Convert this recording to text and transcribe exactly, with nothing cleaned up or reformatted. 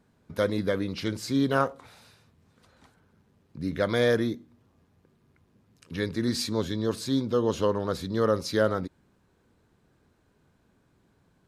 Tanita Vincenzina, di Cameri. Gentilissimo signor Sindaco, sono una signora anziana di